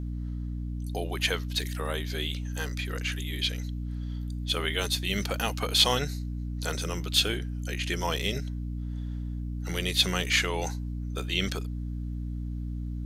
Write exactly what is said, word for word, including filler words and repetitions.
or whichever particular A V amp you're actually using. So we go into the input output assign, down to number two, H D M I in, and we need to make sure that the input